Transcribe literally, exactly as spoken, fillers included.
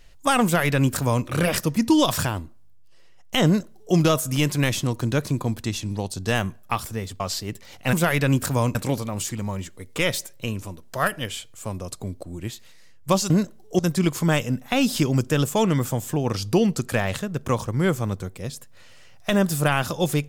Waarom zou je dan niet gewoon recht op je doel afgaan? En omdat de International Conducting Competition Rotterdam achter deze pas zit, en zou je dan niet gewoon het Rotterdams Philharmonisch Orkest een van de partners van dat concours is, was het natuurlijk voor mij een eitje om het telefoonnummer van Floris Don te krijgen, de programmeur van het orkest, en hem te vragen of ik